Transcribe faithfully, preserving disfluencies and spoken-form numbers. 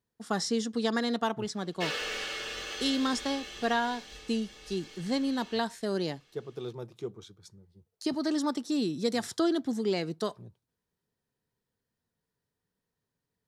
αποφασίζουν, που για μένα είναι πάρα πολύ σημαντικό. Είμαστε πρακτικοί. Δεν είναι απλά θεωρία. Και αποτελεσματική, όπως είπες στην αρχή. Και αποτελεσματική. Γιατί αυτό είναι που δουλεύει. Το...